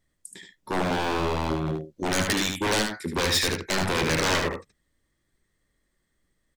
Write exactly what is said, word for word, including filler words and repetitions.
como una película que puede ser tanto de terror